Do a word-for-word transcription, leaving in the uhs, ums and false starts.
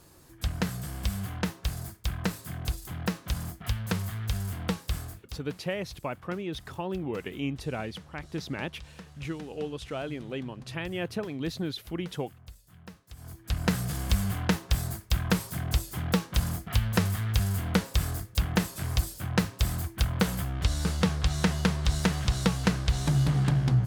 To the test by Premiers Collingwood in today's practice match. Dual All-Australian Lee Montagna telling listeners Footy Talk